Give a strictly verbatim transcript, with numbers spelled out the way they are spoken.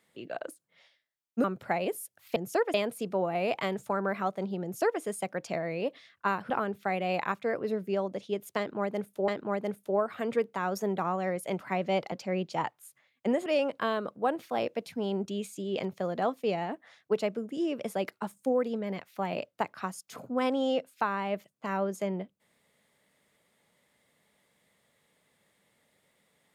He goes, Tom Price, fan service fancy boy and former Health and Human Services Secretary, uh, on Friday after it was revealed that he had spent more than four more than four hundred thousand dollars in private military jets. And this being um, one flight between D C and Philadelphia, which I believe is like a forty-minute flight that cost twenty-five thousand dollars.